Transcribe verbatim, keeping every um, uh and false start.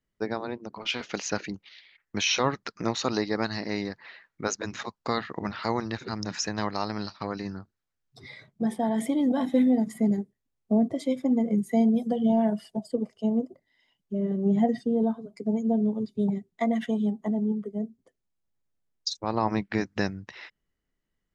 ده جمال النقاش الفلسفي. مش شرط نوصل لإجابة نهائية، بس بنفكر وبنحاول نفهم نفسنا والعالم اللي حوالينا. بس على سيرة بقى فهم نفسنا، هو انت شايف ان الانسان يقدر يعرف نفسه بالكامل؟ يعني هل في لحظة كده نقدر نقول فيها انا فاهم انا مين بجد؟ سؤال عميق جدا.